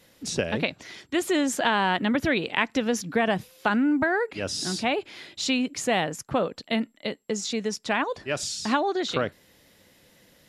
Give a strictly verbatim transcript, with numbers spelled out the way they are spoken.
Say. Okay. This is uh, number three, activist Greta Thunberg. Yes. Okay. She says, quote, and is she this child? Yes. How old is she? Correct.